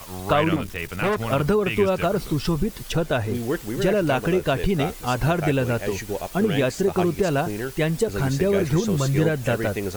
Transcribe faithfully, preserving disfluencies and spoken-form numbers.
कावडी अर्धवर्तुळाकार सुशोभित छत आहे ज्याला लाकडी काठीने आधार दिला जातो आणि यात्रेकरू त्याला त्यांच्या खांद्यावर घेऊन मंदिरात जातात.